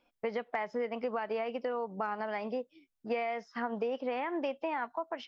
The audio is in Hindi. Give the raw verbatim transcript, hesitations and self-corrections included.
फिर जब पैसे देने की बारी आएगी तो बहाना बनाएंगे, यस हम देख रहे हैं, हम देते हैं आपको, पर